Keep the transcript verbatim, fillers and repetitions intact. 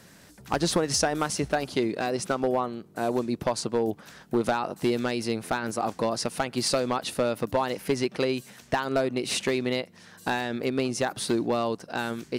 I just wanted to say a massive thank you. Uh, this number one uh, wouldn't be possible without the amazing fans that I've got. So thank you so much for, for buying it physically, downloading it, streaming it. Um, it means the absolute world. Um, it